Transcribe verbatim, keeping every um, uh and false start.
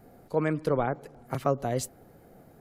Com hem trobat a faltar